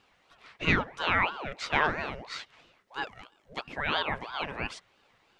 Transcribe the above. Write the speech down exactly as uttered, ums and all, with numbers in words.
How dare you challenge the, the creator of the universe?